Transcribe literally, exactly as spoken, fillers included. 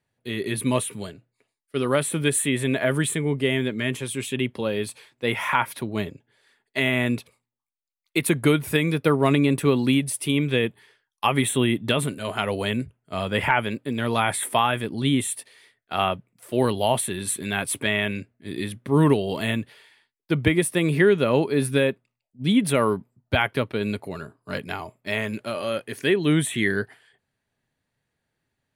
is must win. For the rest of this season, every single game that Manchester City plays, they have to win. And it's a good thing that they're running into a Leeds team that obviously doesn't know how to win. Uh, they haven't in their last five at least. Uh, four losses in that span is brutal. And the biggest thing here, though, is that Leeds are backed up in the corner right now. And uh, if they lose here,